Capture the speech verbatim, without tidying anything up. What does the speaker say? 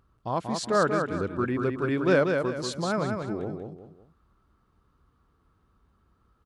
Off he started, lipperty-lipperty-lip, for the Smiling Pool.